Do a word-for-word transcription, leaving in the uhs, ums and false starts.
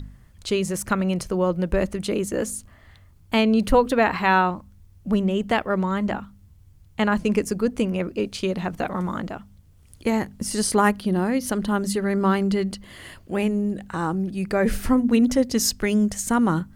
Jesus coming into the world and the birth of Jesus. And you talked about how we need that reminder. And I think it's a good thing each year to have that reminder. Yeah, it's just like, you know, sometimes you're reminded when um, you go from winter to spring to summer.